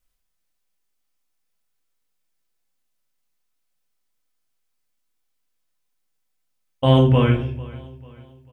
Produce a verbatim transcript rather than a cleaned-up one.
Albay.